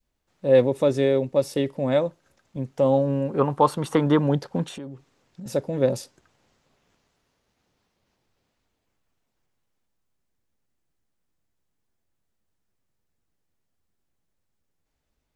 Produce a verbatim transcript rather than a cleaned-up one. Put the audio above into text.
É, vou fazer um passeio com ela, então eu não posso me estender muito contigo nessa conversa.